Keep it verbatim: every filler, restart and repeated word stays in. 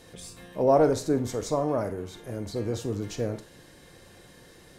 A lot of the students are songwriters, and so this was a chance